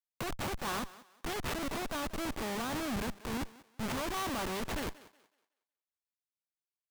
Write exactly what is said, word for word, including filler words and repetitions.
તે છતાં તે સજ્જતાથી જોવાની વૃત્તિ જોવા મળે છે.